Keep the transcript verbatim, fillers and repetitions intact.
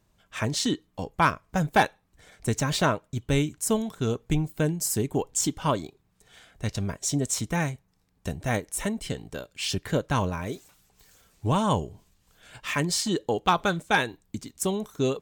韩式欧巴拌饭，再加上一杯综合缤纷水果气泡饮，带着满心的期待，等待餐点的时刻到来。哇哦！韩式欧巴拌饭以及综合